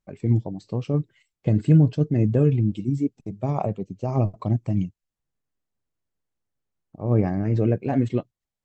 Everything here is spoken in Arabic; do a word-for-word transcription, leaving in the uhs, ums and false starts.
ألفين وخمستاشر كان في ماتشات من الدوري الانجليزي بتتباع بتتذاع على قناه تانية. اه يعني انا عايز اقول لك، لا مش لا